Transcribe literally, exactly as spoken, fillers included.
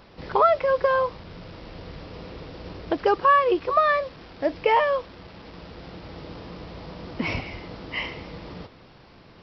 Come on, Coco. Let's go potty. Come on. Let's go.